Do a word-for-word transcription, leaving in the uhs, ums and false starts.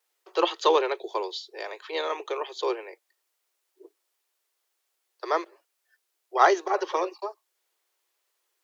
تروح اتصور هناك وخلاص، يعني يكفيني ان انا ممكن اروح اتصور هناك. تمام. وعايز بعد فرنسا